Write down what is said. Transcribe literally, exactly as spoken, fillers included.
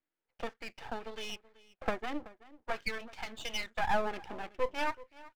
supposed to be totally present, like your intention is that I want to connect with you,